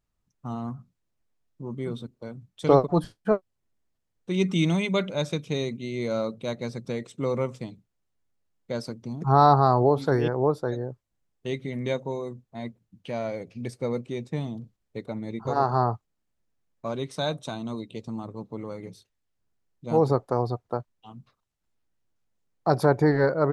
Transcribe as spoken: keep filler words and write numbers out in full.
हाँ, वो भी हो सकता है, चलो तो कोई- कुछ। तो ये तीनों ही बट ऐसे थे कि अ, क्या कह सकते हैं, एक्सप्लोरर थे, कह सकते हैं। हाँ हाँ, वो सही है, एक वो सही है। एक इंडिया को एक, क्या डिस्कवर किए थे, एक अमेरिका हाँ को, हाँ, और एक शायद चाइना को किए थे, मार्को पोलो आई गेस, जहाँ हो तक। सकता है, हो सकता है। हाँ। अच्छा ठीक है, अभी